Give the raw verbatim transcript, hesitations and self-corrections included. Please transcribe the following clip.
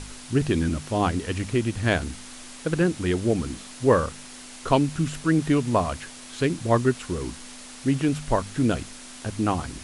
written in a fine, educated hand, evidently a woman's, were, "Come to Springfield Lodge, Saint Margaret's Road, Regent's Park tonight at nine.